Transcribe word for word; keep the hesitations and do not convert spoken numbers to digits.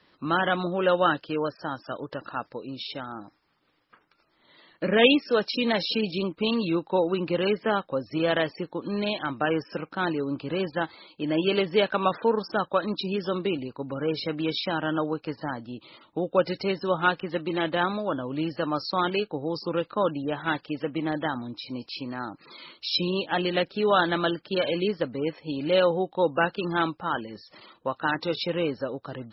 mara muhula wake wa sasa utakapoisha. Rais wa China Xi Jinping yuko Uingereza kwa ziara ya siku nne ambayo serikali ya Uingereza inaielezea kama fursa kwa nchi hizo mbili kuboresha biashara na uwekezaji, huku watetezi wa haki za binadamu wanauliza maswali kuhusu rekodi ya haki za binadamu nchini China. Xi alilakiwa na Malkia Elizabeth hii leo huko Buckingham Palace wakati wa sherehe za ukaribu